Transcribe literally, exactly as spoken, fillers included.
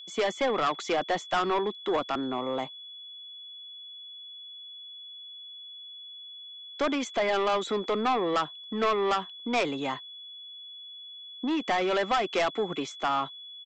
Millaisia seurauksia tästä on ollut tuotannolle? Todistajan lausunto nolla nolla neljä. Niitä ei ole vaikea puhdistaa.